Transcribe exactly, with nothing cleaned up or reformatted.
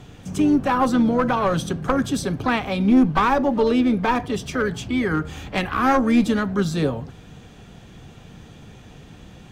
fifteen thousand more dollars to purchase and plant a new Bible-believing Baptist church here in our region of Brazil.